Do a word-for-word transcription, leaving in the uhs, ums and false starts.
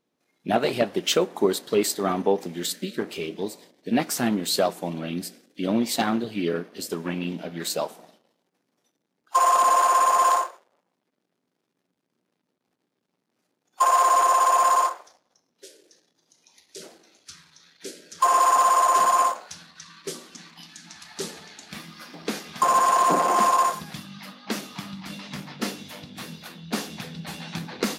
Now that you have the choke cords placed around both of your speaker cables, the next time your cell phone rings, the only sound you'll hear is the ringing of your cell phone.